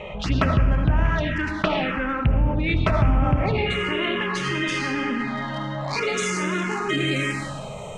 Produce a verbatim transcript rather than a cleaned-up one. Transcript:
She lived a life just like a movie star.